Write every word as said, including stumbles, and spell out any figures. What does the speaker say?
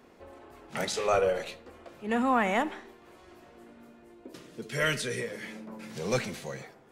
Thanks a lot, Eric. You know who I am? The parents are here. They're looking for you.